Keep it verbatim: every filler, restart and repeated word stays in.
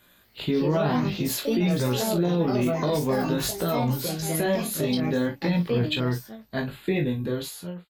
He ran his fingers slowly over the stones, sensing their temperature and feeling their surface.